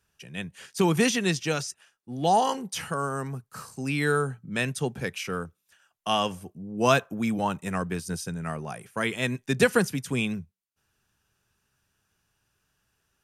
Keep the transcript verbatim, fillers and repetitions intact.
And so a vision is just long-term, clear mental picture of what we want in our business and in our life, right? And the difference between